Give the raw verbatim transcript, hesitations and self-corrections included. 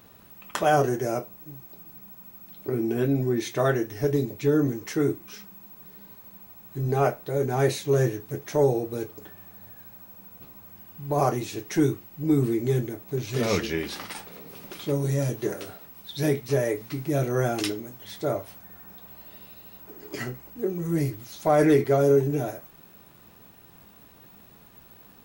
clouded up, and then we started hitting German troops. Not an isolated patrol, but bodies of troops moving into position. Oh, geez. So we had to zigzag to get around them and stuff. And we finally got in that